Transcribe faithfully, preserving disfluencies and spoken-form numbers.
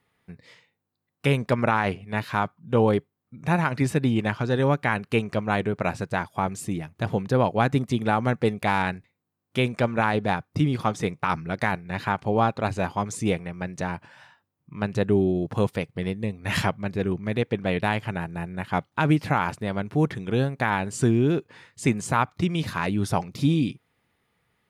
เก็งกำไรนะครับโดยถ้าทางทฤษฎีนะเขาจะเรียกว่าการเก็งกำไรโดยปราศจากความเสี่ยงแต่ผมจะบอกว่าจริงๆแล้วมันเป็นการเก็งกำไรแบบที่มีความเสี่ยงต่ำแล้วกันนะครับเพราะว่าปราศจากความเสี่ยงเนี่ยมันจะมันจะดูเพอร์เฟกต์ไปนิดนึงนะครับมันจะดูไม่ได้เป็นไปได้ขนาดนั้นนะครับ arbitrage เนี่ยมันพูดถึงเรื่องการซื้อสินทรัพย์ที่มีขายอยู่สองที่